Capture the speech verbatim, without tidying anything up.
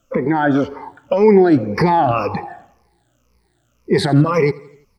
recognizes only God is a mighty